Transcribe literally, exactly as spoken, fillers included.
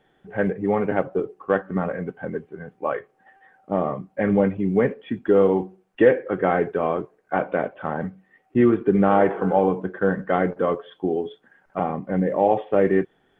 He wanted to have the correct amount of independence in his life. Um, and when he went to go get a guide dog at that time, he was denied from all of the current guide dog schools. Um, and they all cited